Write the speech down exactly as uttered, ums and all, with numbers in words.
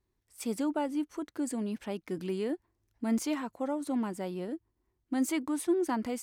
सेजौ बाजि फुट गोजौनिफ्राय गोग्लैयो, मोनसे हाखराव जमा जायो, मोनसे गुसुं जान्थायसिम